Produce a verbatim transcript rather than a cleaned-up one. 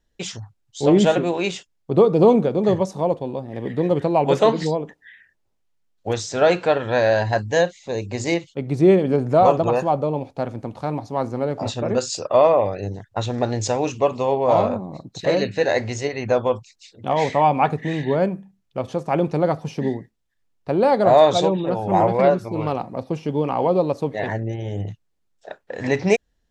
ايشو. مصطفى شلبي ويشو. وايشو. ودو ده دونجا دونجا بيبص غلط والله، يعني دونجا بيطلع الباص برجله وتومسون. غلط. والسترايكر آه، هداف الجزيري. الجزيري ده ده, ده برضه محسوب يعني. على الدوله محترف، انت متخيل محسوب على الزمالك عشان محترف. بس اه يعني عشان ما ننساهوش برضه هو اه انت شايل فاهم. الفرقة الجزيري ده برضه. اه وطبعا معاك اتنين جوان، لو تشطت عليهم ثلاجه هتخش جون. ثلاجه لو اه، تشطت عليهم من صبحي اخر من اخر وعواد نص و... الملعب هتخش جون، عواد ولا صبحي. يعني الاتنين